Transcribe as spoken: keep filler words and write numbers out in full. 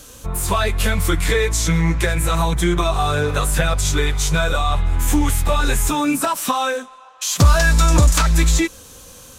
Zweikämpfe, Grätschen, Gänsehaut überall. Das Herz schlägt schneller, Fußball ist unser Fall. Schwalbe und Taktik schießt.